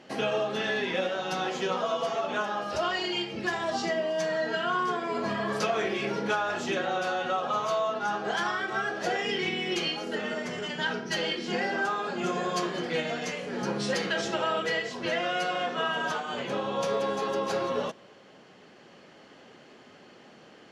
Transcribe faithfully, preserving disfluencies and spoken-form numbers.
Strony jeziora, stoi litka zielona, stoi litka zielona, a na tej litce, na tej zieloniutkiej, księżowie śpiewają.